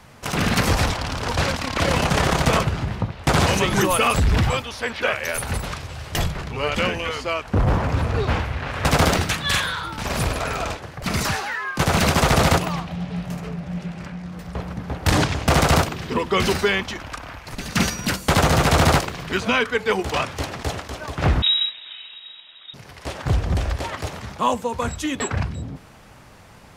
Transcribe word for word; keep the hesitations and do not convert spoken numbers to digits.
Seis horas. Levando sem já era. Clarão lançado. Trocando pente. Sniper derrubado. Alvo abatido.